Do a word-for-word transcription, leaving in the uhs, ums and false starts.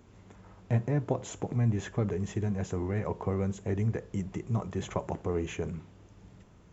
An airport spokesman described the incident as a rare occurrence, adding that it did not disrupt operations.